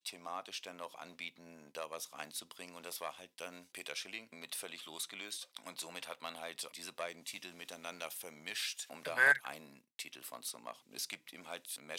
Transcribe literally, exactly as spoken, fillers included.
thematisch dann auch anbieten, da was reinzubringen. Und das war halt dann Peter Schilling mit Völlig losgelöst. Und somit hat man halt diese beiden Titel miteinander vermischt, um da halt einen Titel von zu machen. Es gibt ihm halt